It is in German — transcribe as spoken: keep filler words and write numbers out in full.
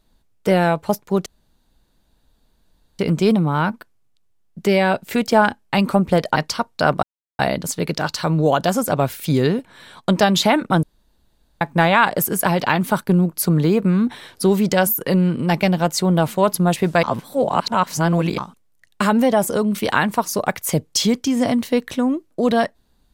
der Postbote in Dänemark, der führt ja ein komplett ertappt dabei, dass wir gedacht haben, wow, das ist aber viel. Und dann schämt man sich. Naja, es ist halt einfach genug zum Leben, so wie das in einer Generation davor, zum Beispiel bei haben wir das irgendwie einfach so akzeptiert, diese Entwicklung? Oder